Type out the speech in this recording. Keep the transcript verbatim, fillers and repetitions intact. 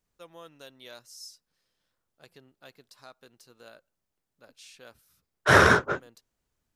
someone, then yes, I can I can tap into that that chef mentality.